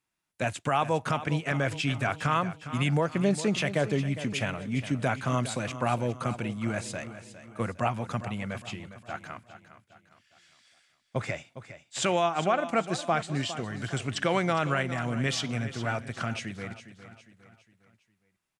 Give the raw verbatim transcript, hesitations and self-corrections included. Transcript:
That's Bravo Company M F G dot com. You need more convincing? Check out their YouTube channel, youtube dot com slash Bravo Company U S A. Go to Bravo Company M F G dot com. Okay. Okay. So uh, I wanted to put up this Fox News story because what's going on right now in Michigan and throughout the country, ladies.